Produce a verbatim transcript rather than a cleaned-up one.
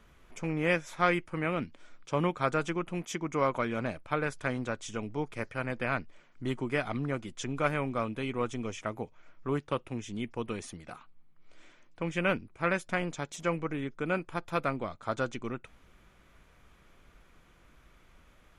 총리의 사의 표명은 전후 가자지구 통치구조와 관련해 팔레스타인 자치정부 개편에 대한 미국의 압력이 증가해온 가운데 이루어진 것이라고 로이터 통신이 보도했습니다. 통신은 팔레스타인 자치정부를 이끄는 파타당과 가자지구를